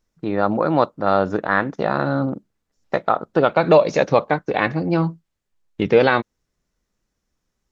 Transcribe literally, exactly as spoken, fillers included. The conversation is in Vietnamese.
Thì ờ, mỗi một ờ, dự án sẽ sẽ có, tức là các đội sẽ thuộc các dự án khác nhau. Thì tớ làm